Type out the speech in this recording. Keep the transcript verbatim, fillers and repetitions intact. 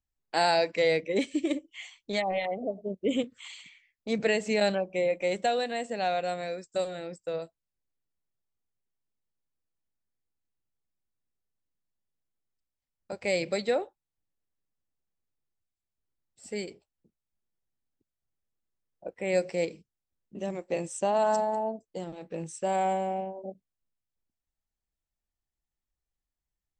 Ah, ok, ok. Ya, ya, ya, sí. Impresión, ok, ok. Está bueno ese, la verdad, me gustó, me gustó. Ok, ¿voy yo? Sí, ok, ok. Déjame pensar, déjame pensar.